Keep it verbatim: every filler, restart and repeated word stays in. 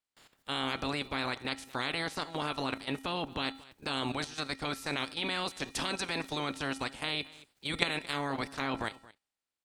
Uh, I believe by like next Friday or something, we'll have a lot of info, but um, Wizards of the Coast sent out emails to tons of influencers like, hey, you get an hour with Kyle Brink.